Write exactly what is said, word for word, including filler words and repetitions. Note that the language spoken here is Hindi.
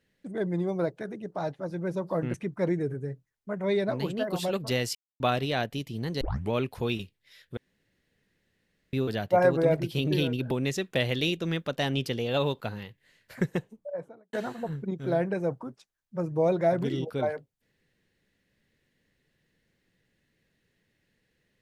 इसमें मिनिमम रखते थे कि पाँच पाँच रुपए सब हम्म, कॉन्टेस्ट स्किप कर ही देते थे। बट वही है ना, नहीं उस नहीं, टाइम कुछ हमारे लोग पास जैसी बारी आती थी ना, जैसे बॉल खोई भी हो जाते थे, गायब वो हो तुम्हें जाती थी, सही दिखेंगे ही नहीं, बात है। बोने से पहले ही तुम्हें पता नहीं चलेगा वो कहाँ है। ऐसा लगता है ना, मतलब प्री प्लान्ड है सब कुछ, बस बॉल गायब हुई वो बिल्कुल। गायब।